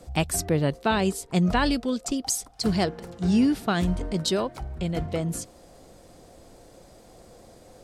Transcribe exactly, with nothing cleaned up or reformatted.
expert advice and valuable tips to help you find a job and advance